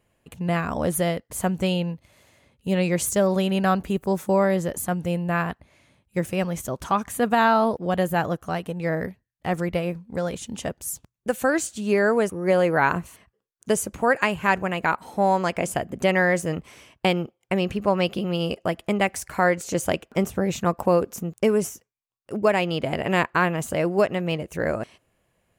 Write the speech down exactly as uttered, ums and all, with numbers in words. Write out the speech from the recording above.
now? Is it something, you know, you're still leaning on people for? Is it something that your family still talks about? What does that look like in your everyday relationships? The first year was really rough. The support I had when I got home, like I said, the dinners and, and I mean, people making me like index cards, just like inspirational quotes. And it was what I needed. And I, honestly, I wouldn't have made it through.